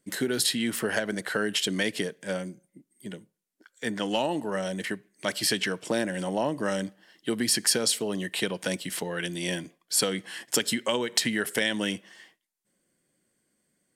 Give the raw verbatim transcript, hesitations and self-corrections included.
kudos to you for having the courage to make it. Um, you know, in the long run, if you're, like you said, you're a planner, in the long run, you'll be successful and your kid will thank you for it in the end. So it's like you owe it to your family